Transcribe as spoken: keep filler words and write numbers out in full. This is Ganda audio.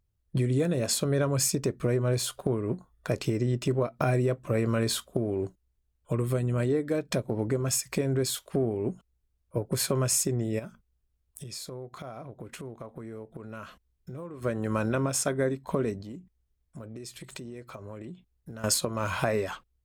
Juliana yasomera mu City Primary School kati eriyitibwa Aria Primary School. Oluvannyuma yeegatta ku Bugema Secondary School okusoma senior esooka okutuuka ku yookuna. N'oluvannyuma Namasagali College mu disitulikiti y'e Kamuli n'asoma higher.